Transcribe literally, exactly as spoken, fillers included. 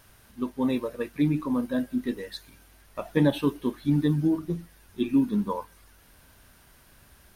lo poneva tra i primi comandanti tedeschi, appena sotto Hindenburg e Ludendorff.